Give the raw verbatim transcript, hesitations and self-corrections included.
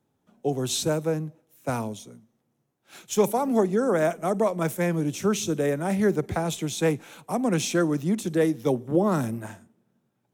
Over seven thousand. So if I'm where you're at, and I brought my family to church today, and I hear the pastor say, I'm going to share with you today the one